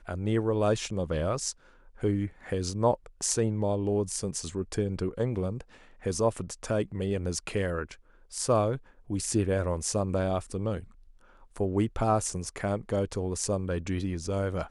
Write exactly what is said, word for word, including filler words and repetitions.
a near relation of ours, who has not seen my lord since his return to England, has offered to take me in his carriage. So we set out on Sunday afternoon, for we parsons can't go till the Sunday duty is over.